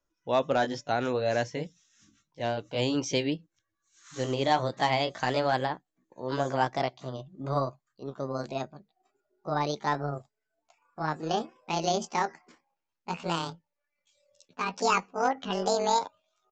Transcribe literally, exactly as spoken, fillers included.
वो आप राजस्थान वगैरह से या कहीं से भी जो नीरा होता है खाने वाला वो मंगवा कर रखेंगे। भो इनको बोलते हैं अपन, कुंवारी का भो, वो आपने पहले स्टॉक रखना है ताकि आपको ठंडी में